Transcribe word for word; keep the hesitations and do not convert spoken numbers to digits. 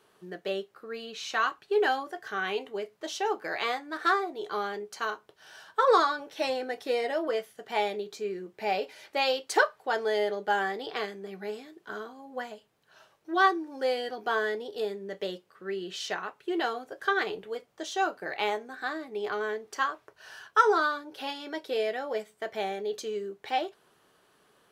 The bakery shop, you know, the kind with the sugar and the honey on top. Along came a kiddo with a penny to pay. They took one little bunny and they ran away. One little bunny in the bakery shop, you know, the kind with the sugar and the honey on top. Along came a kiddo with a penny to pay.